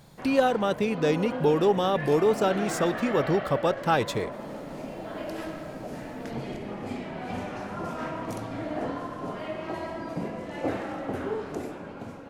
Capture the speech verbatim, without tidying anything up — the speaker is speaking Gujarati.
ટીઆરમાંથી દૈનિક બોડોમાં બોડોસાની સૌથી વધુ ખપત થાય છે.